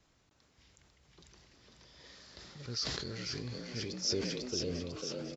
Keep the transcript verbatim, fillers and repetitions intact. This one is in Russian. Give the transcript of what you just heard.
расскажи рецепт блинов